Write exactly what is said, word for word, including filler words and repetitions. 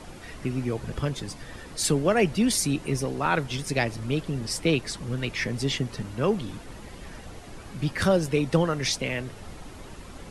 They leave you open to punches. So what I do see is a lot of jiu-jitsu guys making mistakes when they transition to no-gi because they don't understand